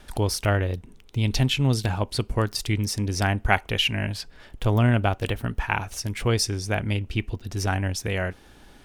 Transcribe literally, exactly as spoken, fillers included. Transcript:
school started, the intention was to help support students and design practitioners to learn about the different paths and choices that made people the designers they are.